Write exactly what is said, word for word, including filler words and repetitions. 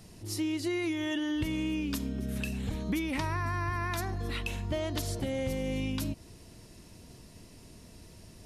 It's easier to leave behind than to stay.